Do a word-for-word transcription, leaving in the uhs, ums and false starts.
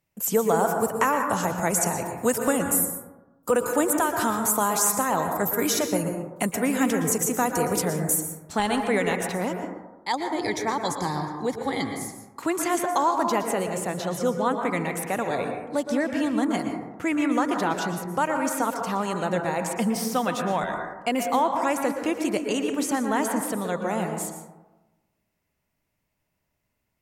You'll love without the high price tag with Quince. Go to quince.com slash style for free shipping and three sixty-five day returns. Planning for your next trip? Elevate your travel style with Quince. Quince has all the jet-setting essentials you'll want for your next getaway, like European linen, premium luggage options, buttery soft Italian leather bags, and so much more. And is all priced at fifty to eighty percent less than similar brands.